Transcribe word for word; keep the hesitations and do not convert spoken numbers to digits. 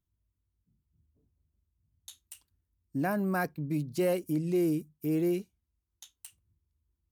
Landmark Beach jẹ́ ilé eré.